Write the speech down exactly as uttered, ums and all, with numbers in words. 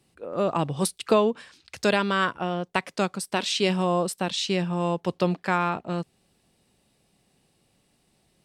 alebo hostkou, ktorá má takto ako staršieho, staršieho potomka